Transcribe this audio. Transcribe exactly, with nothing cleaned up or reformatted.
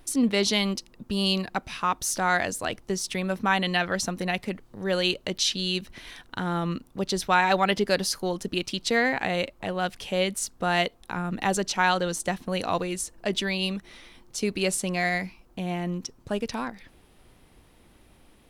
envisioned being a pop star as like this dream of mine and never something I could really achieve, um, which is why I wanted to go to school to be a teacher. I, I love kids, but um, as a child, it was definitely always a dream to be a singer and play guitar.